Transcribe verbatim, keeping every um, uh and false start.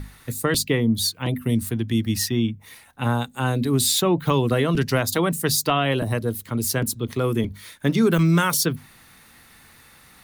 My first games anchoring for the B B C, uh, and it was so cold. I underdressed. I went for style ahead of kind of sensible clothing, and you had a massive